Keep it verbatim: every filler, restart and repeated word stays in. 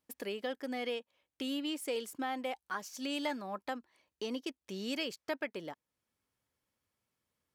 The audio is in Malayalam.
സ്ത്രീകൾക്ക് നേരെ ടി.വി. സെയിൽസ്മാന്റെ അശ്ലീല നോട്ടം എനിക്ക് തീരെ ഇഷ്ടപ്പെട്ടില്ല.